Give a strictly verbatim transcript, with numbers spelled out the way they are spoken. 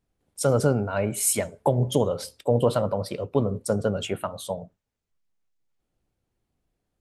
真的是拿来想工作的工作上的东西，而不能真正的去放松。